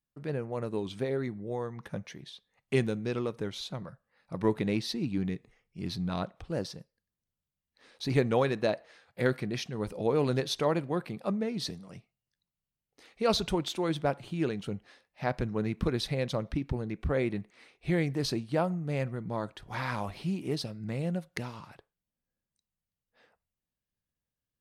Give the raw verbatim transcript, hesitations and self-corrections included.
been in one of those very warm countries in the middle of their summer. A broken A C unit is not pleasant. So he anointed that air conditioner with oil, and it started working amazingly. He also told stories about healings when happened when he put his hands on people and he prayed. And hearing this, a young man remarked, "Wow, he is a man of God."